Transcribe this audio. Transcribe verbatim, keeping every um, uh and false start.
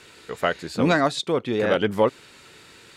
Jo, faktisk. Nogle gange også et stort dyr, ja. Det kan være lidt vold.